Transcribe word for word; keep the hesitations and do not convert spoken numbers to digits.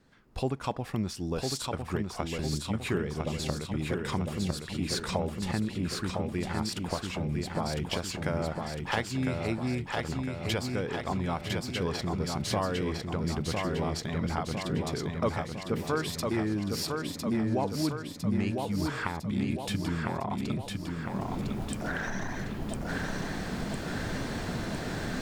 Pulled a couple from this list of great questions you curated on Startup Beat that come from this piece called ten Frequently Asked Questions by Jessica Hagee. Hagee? Hagee? Jessica, on the off chance that you're listening to this, I'm sorry. I don't need to butcher your last name. It happens to me too. Okay. The first is, the first what would make you happy to do more often? To do more often.